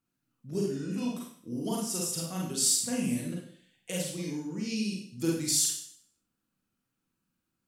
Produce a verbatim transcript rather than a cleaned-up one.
what Luke wants us to understand as we read the description.